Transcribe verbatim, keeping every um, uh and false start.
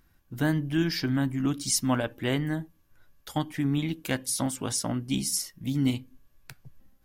vingt-deux chemin du Lotissement La Plaine, trente-huit mille quatre cent soixante-dix Vinay